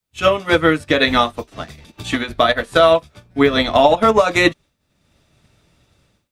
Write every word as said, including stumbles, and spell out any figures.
Joan Rivers getting off a plane. She was by herself, wheeling all her luggage